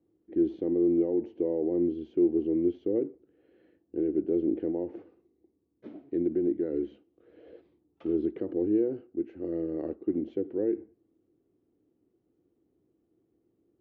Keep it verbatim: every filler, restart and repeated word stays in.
because some of them, the old style ones, the silver's on this side, and if it doesn't come off, in the bin it goes. There's a couple here which uh, I couldn't separate.